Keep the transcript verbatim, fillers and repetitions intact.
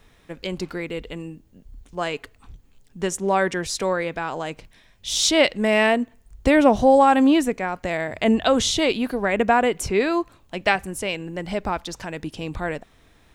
of integrated in like this larger story about like, shit, man, there's a whole lot of music out there, and oh shit, you could write about it too. Like, that's insane. And then hip hop just kind of became part of that.